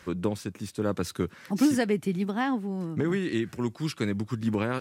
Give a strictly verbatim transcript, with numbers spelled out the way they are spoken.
dans cette liste-là parce que... En plus, si... vous avez été libraire, vous... Mais oui, et pour le coup, je connais beaucoup de libraires.